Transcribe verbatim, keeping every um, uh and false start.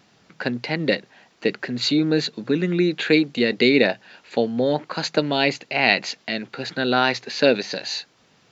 contended that consumers willingly trade their data for more customized ads and personalized services.